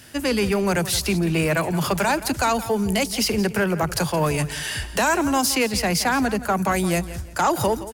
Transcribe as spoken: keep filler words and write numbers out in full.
We willen jongeren stimuleren om een gebruikte kauwgom netjes in de prullenbak te gooien. Daarom lanceerden zij samen de campagne Kauwgom